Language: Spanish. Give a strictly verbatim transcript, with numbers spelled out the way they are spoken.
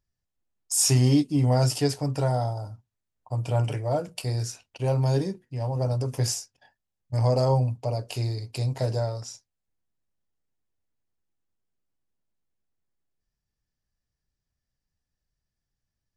Sí, y más que es contra, contra el rival, que es Real Madrid, y vamos ganando, pues mejor aún, para que queden callados.